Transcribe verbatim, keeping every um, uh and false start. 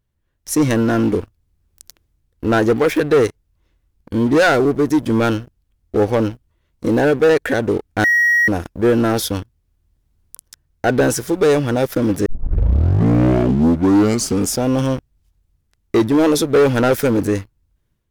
si henando na je bohwe de mbia wo bedi djuman wo hon inara be krado na be na so adansefo be hwana fam de wo be sensan ho ejuma no so be hwana fam de